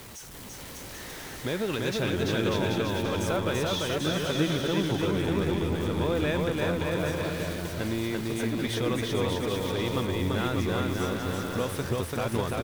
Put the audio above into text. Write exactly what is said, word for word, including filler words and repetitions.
מעבר לזה שאני יודע שאני לא, אבל סבא, יש נכדים יותר מבוגרים, תבוא אליהם אליהם, אני רוצה לשאול אותו, ואמא מאמא, לא הופכת אותנו